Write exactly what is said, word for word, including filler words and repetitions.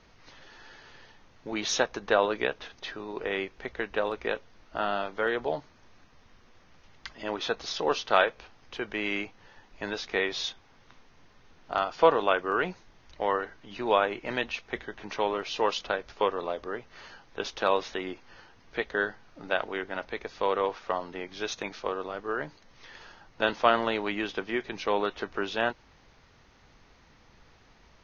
We set the delegate to a picker delegate uh, variable, and we set the source type to be, in this case, uh, photo library, or U I image picker controller source type photo library. This tells the picker that we're going to pick a photo from the existing photo library. Then finally we used a view controller to present